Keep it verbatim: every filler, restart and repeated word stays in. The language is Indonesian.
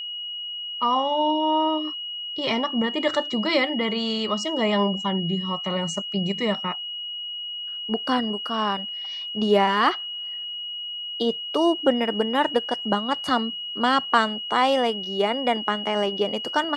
Oh, ih enak berarti deket juga ya dari, maksudnya nggak yang bukan di hotel yang sepi gitu ya Kak? Bukan, bukan. Dia itu bener-bener deket banget sama Pantai Legian dan Pantai Legian itu kan